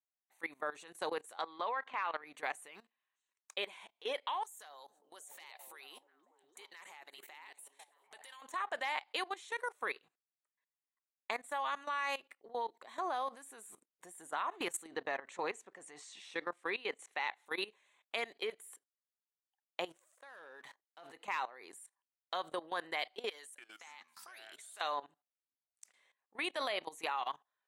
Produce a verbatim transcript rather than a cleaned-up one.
free version. So it's a lower calorie dressing. It it also was fat free, did not have any fats. But then on top of that, it was sugar free. And so I'm like, well, hello, this is this is obviously the better choice because it's sugar free, it's fat free, and it's a third of the calories of the one that is fat free. So read the labels, y'all.